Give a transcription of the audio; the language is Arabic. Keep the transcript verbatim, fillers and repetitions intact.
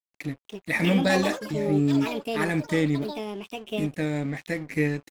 ال الحمام الحمام بقى بقى لأ، لوحده يعني يعني عالم تاني. عالم تاني بقى. أنت محتاج أنت محتاج